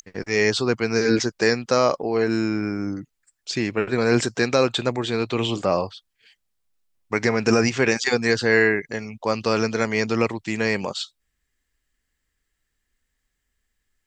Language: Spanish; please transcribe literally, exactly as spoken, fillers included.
Eh, De eso depende del setenta o el... Sí, prácticamente el setenta al ochenta por ciento de tus resultados. Prácticamente la diferencia vendría a ser en cuanto al entrenamiento, la rutina y demás.